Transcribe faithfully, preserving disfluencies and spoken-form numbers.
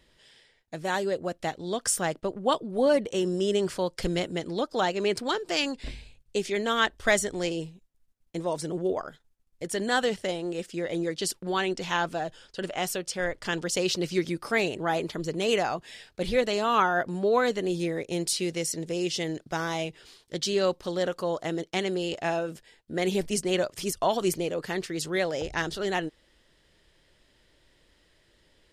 evaluate what that looks like. But what would a meaningful commitment look like? I mean, it's one thing if you're not presently involved in a war. It's another thing if you're and you're just wanting to have a sort of esoteric conversation if you're Ukraine, right, in terms of NATO. But here they are more than a year into this invasion by a geopolitical enemy of many of these NATO, these all these NATO countries, really. Um, certainly not.